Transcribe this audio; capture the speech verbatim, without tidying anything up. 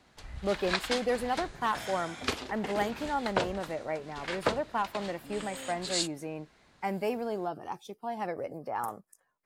look into. There's another platform, I'm blanking on the name of it right now, but there's another platform that a few of my friends are using, and they really love it. Actually, probably have it written down.